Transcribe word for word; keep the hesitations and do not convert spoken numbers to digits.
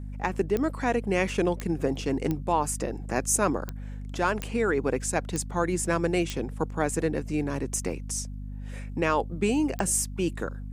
At the Democratic National Convention in Boston that summer, John Kerry would accept his party's nomination for President of the United States. Now, being a speaker